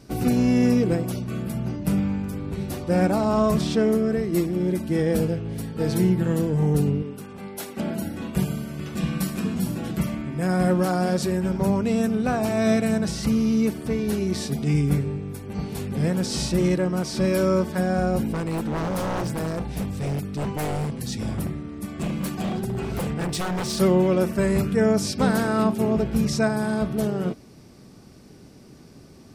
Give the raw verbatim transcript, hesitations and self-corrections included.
feeling that I'll show to you together as we grow. Now I rise in the morning light and I see your face, dear, and I say to myself how funny it was that fate did bring us here. And to my soul I thank your smile for the peace I've learned.